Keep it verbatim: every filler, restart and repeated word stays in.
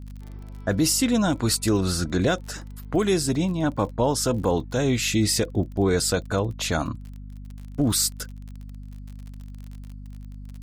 Обессиленно опустил взгляд. В поле зрения попался болтающийся у пояса колчан. Пуст.